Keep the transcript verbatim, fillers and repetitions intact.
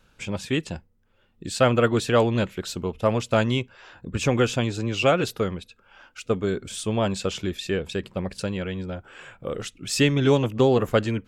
вообще на свете. И самый дорогой сериал у Netflix был, потому что они, причем говорят, что они занижали стоимость, чтобы с ума не сошли все всякие там акционеры, я не знаю, семь миллионов долларов один